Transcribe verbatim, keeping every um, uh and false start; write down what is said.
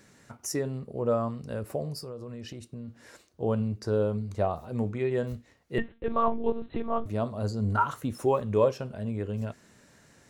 Aktien oder äh, Fonds oder so eine Geschichten. Und äh, ja, Immobilien ist immer ein großes Thema. Wir haben also nach wie vor in Deutschland eine geringe